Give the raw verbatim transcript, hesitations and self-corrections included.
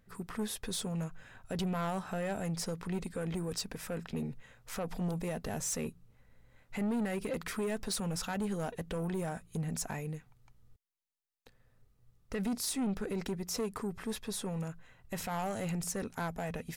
Q plus personer og de meget højreorienterede politikere lyver til befolkningen for at promovere deres sag. Han mener ikke, at queer-personers rettigheder er dårligere end hans egne. Davids syn på L G B T Q plus personer er farvet af, at han selv arbejder i